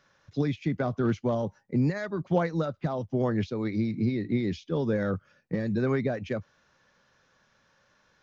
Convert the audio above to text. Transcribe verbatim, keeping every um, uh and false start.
police chief out there as well. He never quite left California, so he he he is still there. And then we got Jeff